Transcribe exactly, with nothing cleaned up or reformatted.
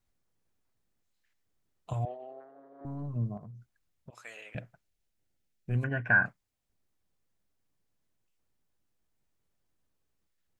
อ๋อโอเคครับเป็นบรรยากาศ